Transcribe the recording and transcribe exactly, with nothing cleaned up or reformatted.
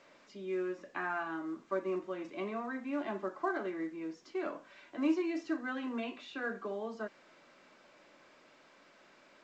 to use um, for the employee's annual review and for quarterly reviews too. And these are used to really make sure goals are